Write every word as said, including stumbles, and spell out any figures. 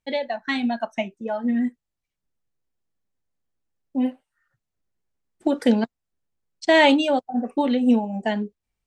ไม่ได้แบบให้มากับไข่เจียวใช่ไหมเว้ยพูดถึงแล้วใช่นี่ว่ากำลังจะพูดเลยหิวเหมือนกัน